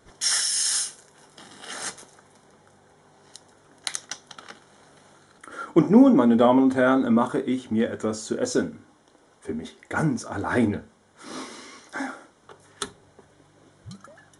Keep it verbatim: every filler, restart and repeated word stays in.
Und nun, meine Damen und Herren, mache ich mir etwas zu essen. Für mich ganz alleine.